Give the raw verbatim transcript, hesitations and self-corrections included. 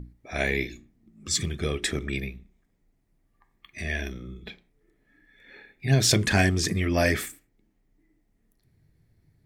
I was going to go to a meeting. And, you know, sometimes in your life,